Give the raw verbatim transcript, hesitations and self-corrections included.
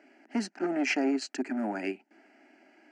His pony chaise took him away.